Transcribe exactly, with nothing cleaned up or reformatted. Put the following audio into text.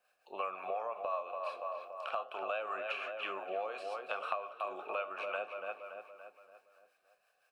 Learn more about how to leverage your voice and how to leverage net.